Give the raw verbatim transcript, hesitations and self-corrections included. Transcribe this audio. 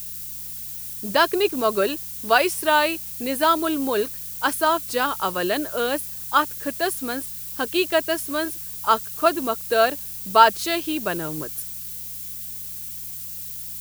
دکنٕکۍ مۄغل وائسرائے نظام الملک اصاف جاہ اولن ٲس اتھ خٕطس منٛز حٔقیٖقتس منٛز اکھ خۄد مۄختار بادشٲہی بنٲومٕژ۔